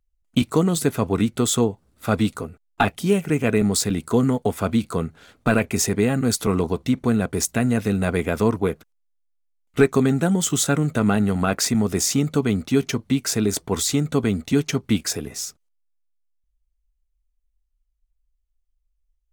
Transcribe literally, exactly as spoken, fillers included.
Iconos de favoritos o favicon. Aquí agregaremos el icono o favicon para que se vea nuestro logotipo en la pestaña del navegador web. Recomendamos usar un tamaño máximo de ciento veintiocho píxeles por ciento veintiocho píxeles.